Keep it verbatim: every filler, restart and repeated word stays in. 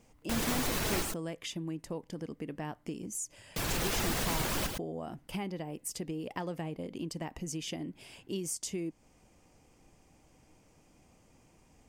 In terms of pre-selection, we talked a little bit about this. Traditional path for candidates to be elevated into that position is to